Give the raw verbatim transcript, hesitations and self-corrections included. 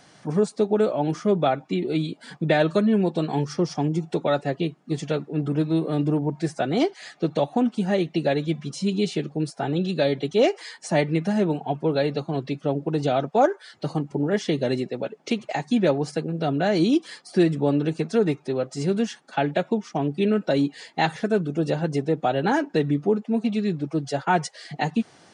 প্রশস্ত করে অংশ বাড়তি ওই ব্যালকনির মতন অংশ সংযুক্ত করা থাকে কিছুটা দূরে দূরবর্তী স্থানে, তো তখন কি হয় একটি গাড়িকে পিছিয়ে গিয়ে সেরকম স্থানে গিয়ে গাড়িটিকে সাইড নিতে হয় এবং অপর গাড়ি তখন অতিক্রম করে যাওয়ার পর তখন পুনরায় সেই গাড়ি যেতে পারে। ঠিক একই ব্যবস্থা কিন্তু আমরা এই সুয়েজ বন্দরের ক্ষেত্রেও দেখতে পাচ্ছি। যেহেতু খালটা খুব সংকীর্ণ তাই একসাথে দুটো জাহাজ যেতে পারে না, তাই বিপরীতমুখী যদি দুটো জাহাজ একই